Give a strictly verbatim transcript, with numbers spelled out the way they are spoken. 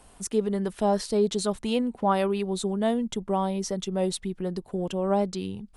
As given in the first stages of the inquiry was all known to Bryce and to most people in the court already.